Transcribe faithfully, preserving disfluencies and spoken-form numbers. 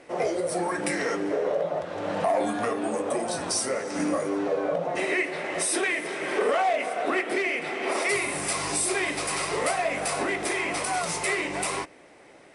Over again. I remember it goes exactly like eat, sleep, rave, repeat. Eat, sleep, rave, repeat. Eat.